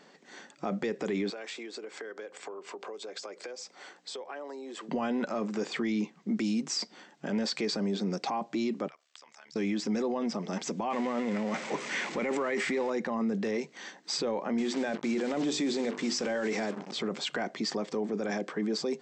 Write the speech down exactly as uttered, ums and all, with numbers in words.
a bit that I use. I actually use it a fair bit for, for projects like this. So I only use one of the three beads. In this case, I'm using the top bead, but sometimes I'll use the middle one, sometimes the bottom one, you know, whatever I feel like on the day. So I'm using that bead, and I'm just using a piece that I already had, sort of a scrap piece left over that I had previously.